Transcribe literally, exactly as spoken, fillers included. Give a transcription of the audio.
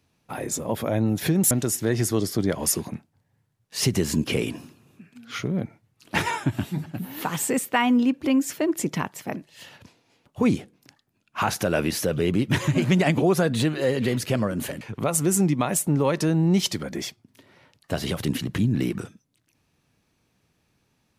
Also auf einen Film könntest, welches würdest du dir aussuchen? Citizen Kane. Schön. Was ist dein Lieblingsfilmzitat, Sven? Hui. Hasta la vista, Baby. Ich bin ja ein großer Jim, äh, James Cameron-Fan. Was wissen die meisten Leute nicht über dich? Dass ich auf den Philippinen lebe.